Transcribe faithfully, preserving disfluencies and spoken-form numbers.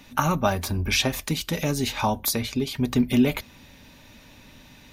Arbeiten beschäftigte er sich hauptsächlich mit dem Elektro-